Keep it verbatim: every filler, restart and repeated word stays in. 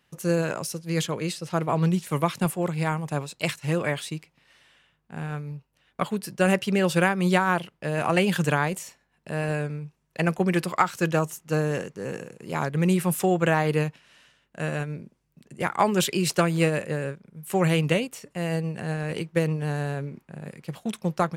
Dat, uh, als dat weer zo is. Dat hadden we allemaal niet verwacht na vorig jaar, want hij was echt heel erg ziek. Um, maar goed, dan heb je inmiddels ruim een jaar uh, alleen gedraaid. Um, en dan kom je er toch achter dat de, de, ja, de manier van voorbereiden um, ja, anders is dan je uh, voorheen deed. En uh, ik, ben, uh, uh, ik heb goed contact